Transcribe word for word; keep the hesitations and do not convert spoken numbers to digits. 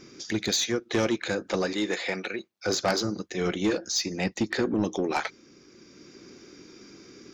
L'aplicació teòrica de la llei de Henry es basa en la teoria cinètica molecular.